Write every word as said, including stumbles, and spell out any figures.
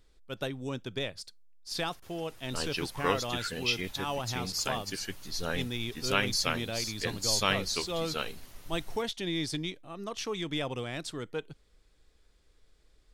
but they weren't the best. Southport and Nigel Surfers Cross Paradise were powerhouse clubs design, in the early to mid eighties on the Gold Coast. So design. My question is, and you, I'm not sure you'll be able to answer it, but